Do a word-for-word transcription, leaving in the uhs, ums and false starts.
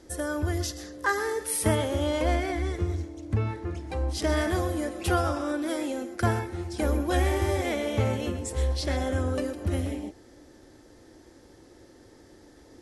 I wish I'd said, shadow, you're drawn and you got your ways, shadow, your pain.